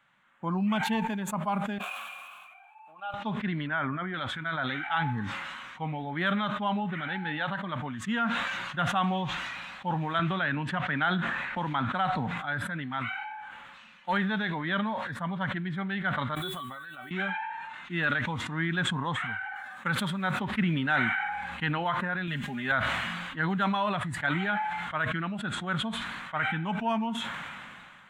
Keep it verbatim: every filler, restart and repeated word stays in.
con un machete en esa parte, un acto criminal, una violación a la ley Ángel. Como gobierno actuamos de manera inmediata con la policía, ya estamos formulando la denuncia penal por maltrato a este animal. Hoy desde el gobierno estamos aquí en Misión Médica tratando de salvarle la vida y de reconstruirle su rostro. Pero esto es un acto criminal que no va a quedar en la impunidad. Y hago un llamado a la Fiscalía para que unamos esfuerzos, para que no podamos